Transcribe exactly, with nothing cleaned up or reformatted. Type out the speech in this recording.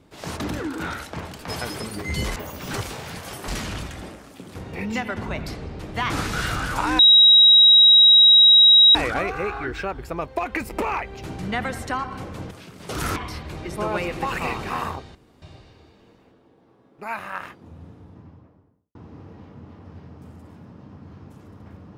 Never quit. That. I, I hate your shot because I'm a fucking sponge. Never stop. That is the oh, way of the car. Ah.